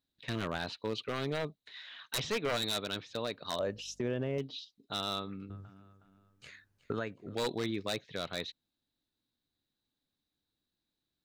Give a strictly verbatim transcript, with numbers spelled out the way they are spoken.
kind of rascals growing up. I say growing up, and I'm still like college student age. Um, um like, what were you like throughout high school?